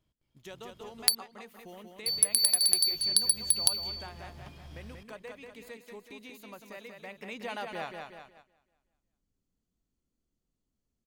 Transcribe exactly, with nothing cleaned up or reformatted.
ਜਦੋਂ ਤੋਂ ਮੈਂ ਆਪਣੇ ਫੋਨ ਤੇ ਬੈਂਕ ਐਪਲੀਕੇਸ਼ਨ ਨੂੰ ਇੰਸਟਾਲ ਕੀਤਾ ਹੈ, ਮੈਨੂੰ ਕਦੇ ਵੀ ਕਿਸੇ ਛੋਟੀ ਜਿਹੀ ਸਮੱਸਿਆ ਲਈ ਬੈਂਕ ਨਹੀਂ ਜਾਣਾ ਪਿਆ।